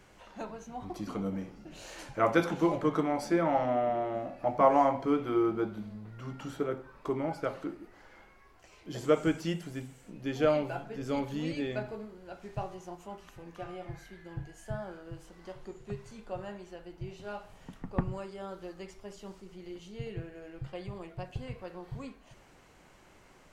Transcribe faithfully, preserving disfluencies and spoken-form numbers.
Heureusement. Une petite renommée. Alors peut-être qu'on peut, on peut commencer en, en parlant un peu de, de, de, d'où tout cela commence. C'est-à-dire que, je ne sais pas, petite, vous avez déjà oui, bah, des petite, envies oui, des... bah, comme la plupart des enfants qui font une carrière ensuite dans le dessin, euh, ça veut dire que petits, quand même, ils avaient déjà comme moyen de, d'expression privilégié le, le, le crayon et le papier, quoi. Donc oui.